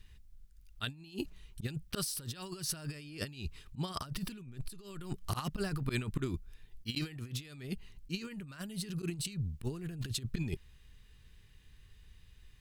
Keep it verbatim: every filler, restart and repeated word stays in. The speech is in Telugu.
అన్నీ ఎంత సజావుగా సాగాయి అని మా అతిథులు మెచ్చుకోవడం ఆపలేకపోయినప్పుడు ఈవెంట్ విజయమే ఈవెంట్ మేనేజర్ గురించి బోలెడంత చెప్పింది.